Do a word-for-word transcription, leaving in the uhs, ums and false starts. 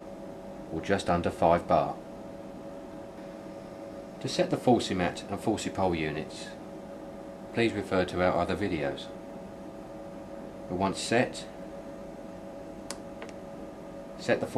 or just under five bar. To set the Forcimat and Forcipol units, please refer to our other videos. But once set, set the